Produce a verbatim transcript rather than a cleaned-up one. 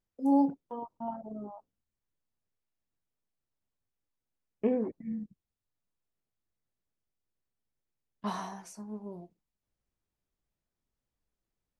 そうか。うんうん。ああ、そう。